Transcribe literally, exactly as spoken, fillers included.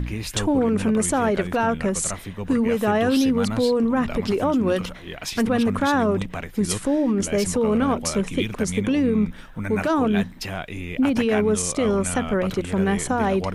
torn from the side of Glaucus, who with Ione was borne rapidly onward, and when the crowd, whose forms they saw not, so thick was the gloom, were gone, Nydia was still separated from their side.